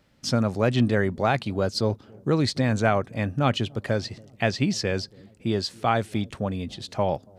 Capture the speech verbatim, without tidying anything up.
son of legendary Blackie Wetzel, really stands out, and not just because, as he says, he is five feet twenty inches tall.